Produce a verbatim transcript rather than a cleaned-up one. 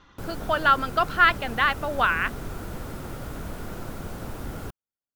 คือคนเรามันก็พลาดกันได้ปะวะ